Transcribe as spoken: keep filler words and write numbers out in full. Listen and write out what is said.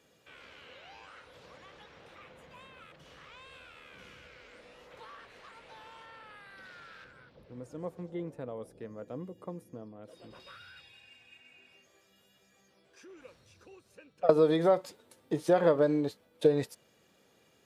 Du musst immer vom Gegenteil ausgehen, weil dann bekommst du am meisten. Also wie gesagt, ich sage ja, wenn ich, wenn ich